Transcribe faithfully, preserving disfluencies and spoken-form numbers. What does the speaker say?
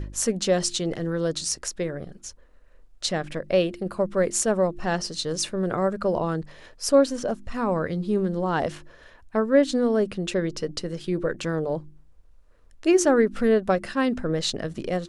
suggestion, and religious experience. Chapter eight incorporates several passages from an article on Sources of Power in Human Life, originally contributed to the Hubert Journal. These are reprinted by kind permission of the editor.